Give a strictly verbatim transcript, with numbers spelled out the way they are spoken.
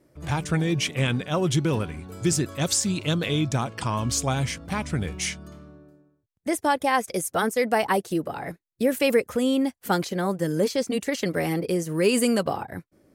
Patronage and eligibility. Visit fcma.com slash patronage. This podcast is sponsored by I Q Bar. Your favorite clean, functional, delicious nutrition brand is raising the bar.